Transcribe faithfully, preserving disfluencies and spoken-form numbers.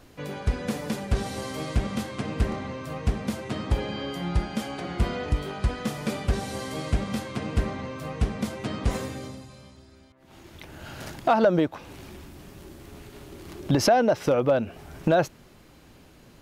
أهلا بكم. لسان الثعبان ناس